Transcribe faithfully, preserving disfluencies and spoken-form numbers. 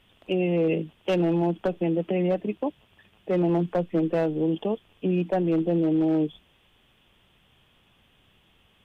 Eh, tenemos paciente pediátrico, tenemos pacientes adultos y también tenemos